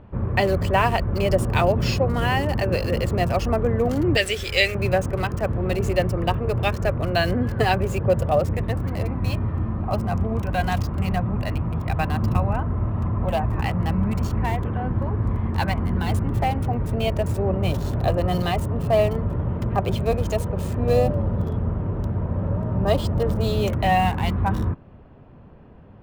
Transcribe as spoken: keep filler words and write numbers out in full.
Also klar hat mir das auch schon mal also, äh, ist mir das auch schon mal gelungen, dass ich irgendwie was gemacht habe, womit ich sie dann zum Lachen gebracht habe und dann habe ich sie kurz rausgerissen irgendwie aus 'ner Wut oder 'ner ne, 'ner Wut eigentlich nicht, aber 'ner Trauer oder 'ner Müdigkeit oder so. Aber in den meisten Fällen funktioniert das so nicht. Also, in den meisten Fällen habe ich wirklich das Gefühl, möchte sie, äh, einfach